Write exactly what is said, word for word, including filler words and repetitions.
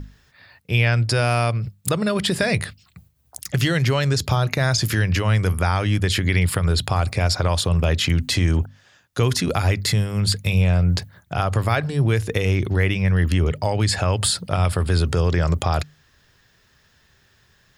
And um, let me know what you think. If you're enjoying this podcast, if you're enjoying the value that you're getting from this podcast, I'd also invite you to go to iTunes and uh, provide me with a rating and review. It always helps uh, for visibility on the podcast.